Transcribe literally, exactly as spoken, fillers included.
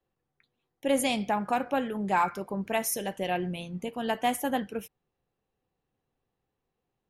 Presenta un corpo allungato, compresso lateralmente, con la testa dal profilo